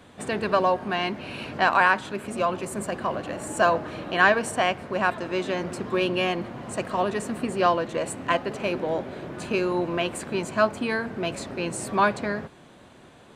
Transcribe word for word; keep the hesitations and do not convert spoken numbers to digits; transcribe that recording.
Their development uh, are actually physiologists and psychologists. So in Iris Tech, we have the vision to bring in psychologists and physiologists at the table to make screens healthier, make screens smarter.